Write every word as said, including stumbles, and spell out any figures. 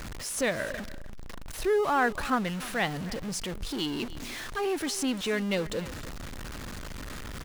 Sir, through our common friend, Mister P, I have received your note of